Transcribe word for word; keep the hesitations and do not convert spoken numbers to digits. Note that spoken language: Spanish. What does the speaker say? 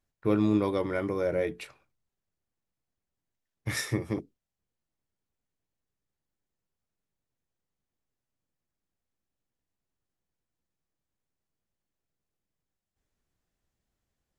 todo el mundo caminando derecho.